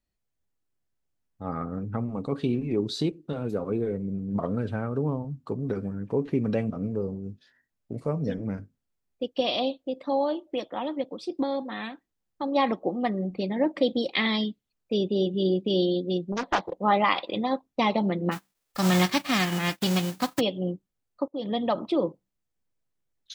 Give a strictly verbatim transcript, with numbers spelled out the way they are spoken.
Ờ, không mà có khi ví dụ ship ờ, gọi rồi mình bận rồi sao đúng không, cũng được mà, có khi mình đang bận rồi cũng khó nhận mà. Thì kệ, thì thôi, việc đó là việc của shipper mà. Không giao được của mình thì nó rất ca pê i, thì thì thì thì thì nó phải quay lại để nó giao cho mình mà. Còn mình là khách hàng mà thì mình có quyền có quyền linh động chứ.